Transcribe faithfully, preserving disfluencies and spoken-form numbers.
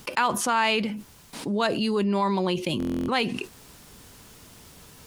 outside what you would normally think. Like,